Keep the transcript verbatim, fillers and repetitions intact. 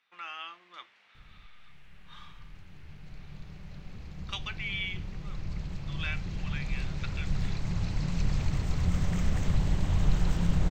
นะแบบเขาก็ดีแบบดูแลกูอะไรเงี้ยแต่เกิด